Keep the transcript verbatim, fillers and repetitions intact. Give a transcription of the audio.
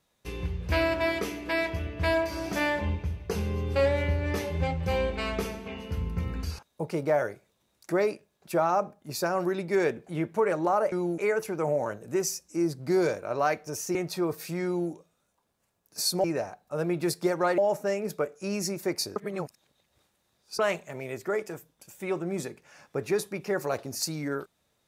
Okay, Gary, great job. You sound really good. You put a lot of air through the horn. This is good. I'd like to see into a few small that. Let me just get right all things, but easy fixes. Slang. I mean, it's great to, to feel the music, but just be careful. I can see your